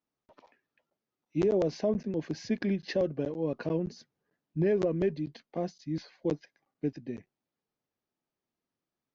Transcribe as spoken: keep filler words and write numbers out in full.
Here was something of a sickly child by all accounts, never made it past his fourth birthday.